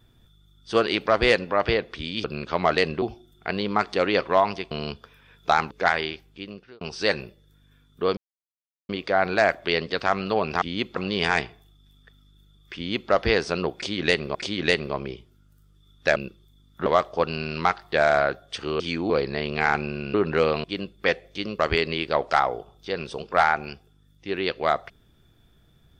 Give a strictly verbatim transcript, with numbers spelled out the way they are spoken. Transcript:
ส่วนอีกประเภทประเภทผีเขามาเล่นดูอันนี้มักจะเรียกร้องจะตามไก่กินเครื่องเส้นโดยมีการแลกเปลี่ยนจะทำโน่นทำผีปนี่ให้ผีประเภทสนุกขี้เล่นก็ขี้เล่นก็มีแต่หรือว่าคนมักจะเชิญหิวในงานรื่นเริงกินเป็ดกินประเพณีเก่าๆเช่นสงกรานต์ที่เรียกว่า